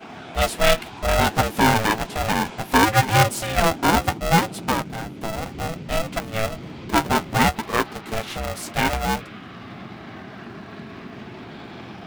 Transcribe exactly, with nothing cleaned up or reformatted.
This week, we're at the Fire Laboratory. The founder and C E O of Lightspark do an interview about web application scaling.